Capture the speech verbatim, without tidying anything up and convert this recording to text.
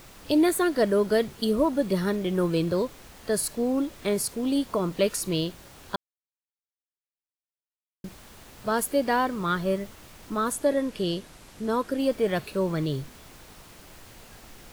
इन सां गॾोगॾु इहो बि ध्यानु ॾिनो वेंदो त स्कूल ऐं स्कूली कॉम्प्लेक्स में वास्तेदार माहिर मास्तरनि खे नौकरीअ ते रखियो वञे।